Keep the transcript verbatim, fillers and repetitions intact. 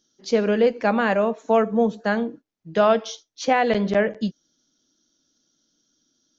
Chevrolet Camaro, Ford Mustang, Dodge Challenger y